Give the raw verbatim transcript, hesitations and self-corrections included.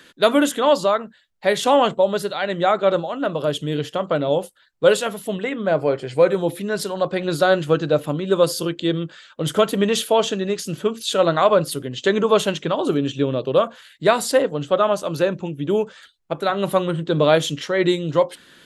Da würde ich genau sagen, hey, schau mal, ich baue mir seit einem Jahr gerade im Online-Bereich mehrere Standbeine auf, weil ich einfach vom Leben mehr wollte. Ich wollte irgendwo finanziell unabhängig sein, ich wollte der Familie was zurückgeben und ich konnte mir nicht vorstellen, die nächsten fünfzig Jahre lang arbeiten zu gehen. Ich denke, du wahrscheinlich genauso wenig, Leonhard, oder? Ja, safe. Und ich war damals am selben Punkt wie du, habe dann angefangen mit den Bereichen Trading, Drop